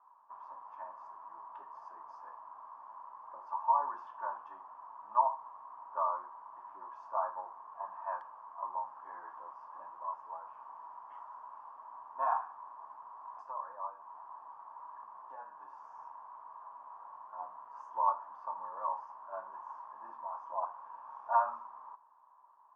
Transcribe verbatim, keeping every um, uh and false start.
percent chance that you'll get seats there. But it's a high risk strategy, not though if you're stable and have a long period of standard isolation. Now, sorry, I gathered this um, slide from somewhere else, and it's, it is my slide. Um,